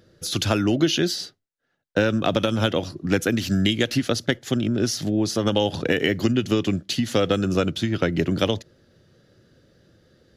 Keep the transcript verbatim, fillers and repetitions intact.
es total logisch ist, ähm, aber dann halt auch letztendlich ein Negativaspekt von ihm ist, wo es dann aber auch ergründet wird und tiefer dann in seine Psyche reingeht. Und gerade auch